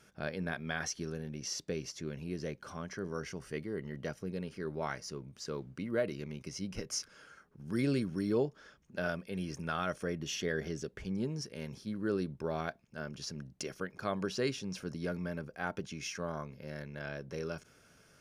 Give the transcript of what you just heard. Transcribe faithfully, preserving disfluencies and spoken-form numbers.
uh, in that masculinity space too. And he is a controversial figure, and you're definitely going to hear why. So, so be ready. I mean, because he gets really real, um, and he's not afraid to share his opinions. And he really brought um, just some different conversations for the young men of Apogee Strong, and uh, they left